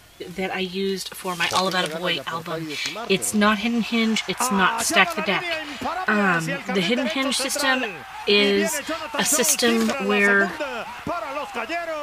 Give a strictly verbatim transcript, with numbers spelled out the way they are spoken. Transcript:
that I used for my All About a Boy album. It's not Hidden Hinge, it's not Stack the Deck. Um, the Hidden Hinge system is a system where